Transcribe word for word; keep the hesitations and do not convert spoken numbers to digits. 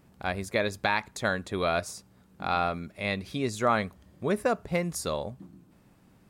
Uh, he's got his back turned to us, um, and he is drawing with a pencil